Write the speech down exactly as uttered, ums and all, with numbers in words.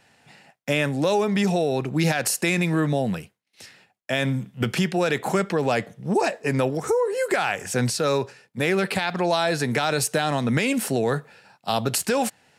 And lo and behold, we had standing room only. And the people at Equip were like, what in the, who are you guys? And so Naylor capitalized and got us down on the main floor, uh, but still